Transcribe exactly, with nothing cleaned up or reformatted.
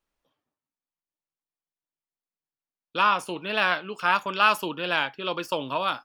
ล่าสุดนี่แหละ ลูกค้าคนล่าสุดนี่แหละ ที่เราไปส่งเขาอะ